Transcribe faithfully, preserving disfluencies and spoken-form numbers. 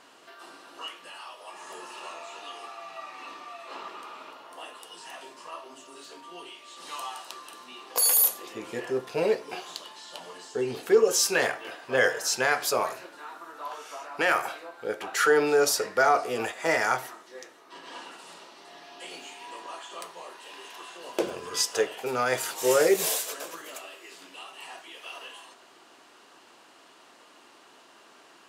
Right now on Full Throttle Saloon, Michael is having problems with his employees. To get to the point, we can feel it snap. There, it snaps on. Now, we have to trim this about in half. And just take the knife blade.